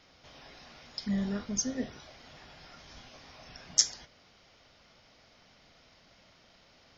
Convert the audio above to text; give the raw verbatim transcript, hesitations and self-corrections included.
And that was it.